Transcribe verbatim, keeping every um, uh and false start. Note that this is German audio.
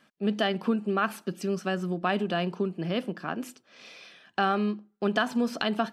mit deinen Kunden machst, beziehungsweise wobei du deinen Kunden helfen kannst. Ähm, und das muss einfach